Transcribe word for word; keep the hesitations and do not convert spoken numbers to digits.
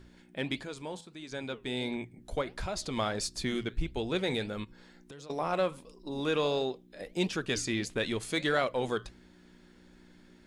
And because most of these end up being quite customized to the people living in them, there's a lot of little intricacies that you'll figure out over time.